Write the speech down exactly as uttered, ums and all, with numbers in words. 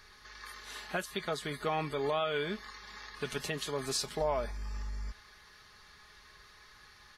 That's because we've gone below the potential of the supply.